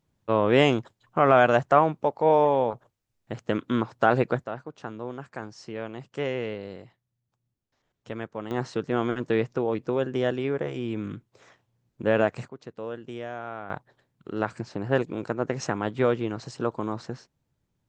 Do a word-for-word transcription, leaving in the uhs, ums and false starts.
Todo bien. Bueno, la verdad estaba un poco este, nostálgico. Estaba escuchando unas canciones que, que me ponen así últimamente. Hoy estuve, hoy tuve el día libre y mm, de verdad que escuché todo el día las canciones de un cantante que se llama Joji. No sé si lo conoces.